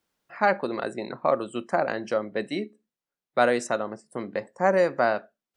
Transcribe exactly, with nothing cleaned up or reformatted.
هر کدوم از اینها رو زودتر انجام بدید برای سلامتیتون بهتره و